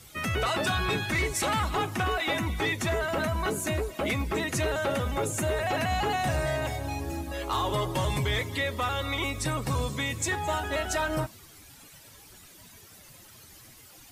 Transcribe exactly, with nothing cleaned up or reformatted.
पीछा हटा इंतजाम से इंतजाम से आओ बॉम्बे के बानी जुहू बीच पाए जानू।